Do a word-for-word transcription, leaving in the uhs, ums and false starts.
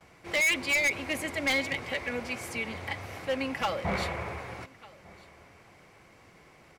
Third year Ecosystem Management Technology student at Fleming College.